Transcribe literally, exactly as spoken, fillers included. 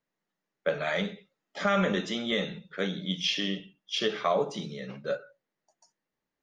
本来他们的经验可以一吃吃好几年的